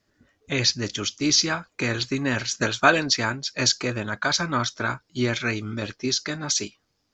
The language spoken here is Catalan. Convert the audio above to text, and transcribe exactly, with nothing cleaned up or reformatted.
És de justícia que els diners dels valencians es queden a casa nostra i es reinvertisquen ací.